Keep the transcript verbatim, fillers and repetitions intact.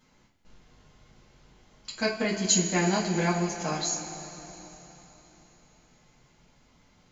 как пройти чемпионат в бравл старс